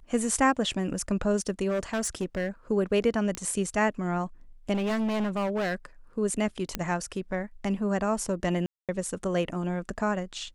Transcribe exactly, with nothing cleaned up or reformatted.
His establishment was composed of the old housekeeper, who had waited on the deceased admiral, and a young man of all work, who was nephew to the housekeeper, and who had also been in the service of the late owner of the cottage.